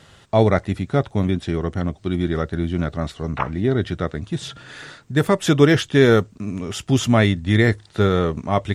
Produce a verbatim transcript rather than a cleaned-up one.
au ratificat Convenția Europeană cu privire la televiziunea transfrontalieră, citat închis. De fapt, se dorește, spus mai direct, aplicarea